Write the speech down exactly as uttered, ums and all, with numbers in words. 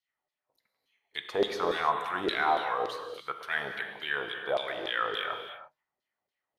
It takes around three hours for the train to clear the Delhi area.